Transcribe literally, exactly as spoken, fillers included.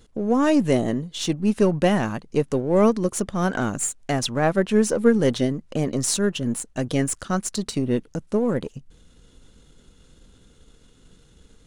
Why, then, should we feel bad if the world looks upon us as ravagers of religion and insurgents against constituted authority?